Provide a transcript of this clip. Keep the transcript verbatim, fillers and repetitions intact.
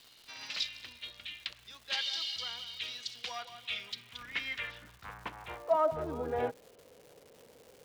You got to practice what you preach.